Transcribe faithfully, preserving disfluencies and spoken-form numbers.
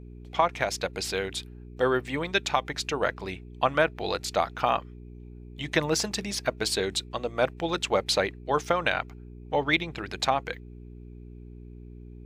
podcast episodes by reviewing the topics directly on medbullets dot com. You can listen to these episodes on the MedBullets website or phone app while reading through the topic.